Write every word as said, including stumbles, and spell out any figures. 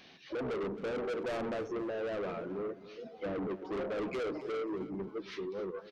no mu rutonde rw'amazina y'abantu iyandikirwa ryose n'inyuguti nkuru.